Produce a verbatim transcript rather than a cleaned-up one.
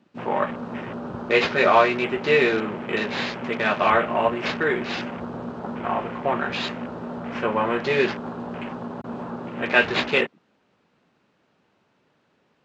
for. Basically, all you need to do is take out all, all these screws, all the corners. So what I'm going to do is, I got this kit